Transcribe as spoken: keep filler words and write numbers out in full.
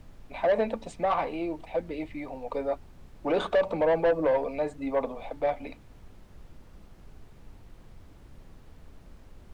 الحاجات اللي انت بتسمعها ايه وبتحب ايه فيهم وكده؟ وليه اخترت مروان بابلو او الناس دي برضه بتحبها في ليه؟